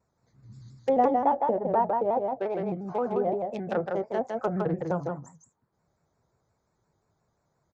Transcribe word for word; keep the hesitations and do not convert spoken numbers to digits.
Plantas herbáceas perennifolias en rosetas con rizomas.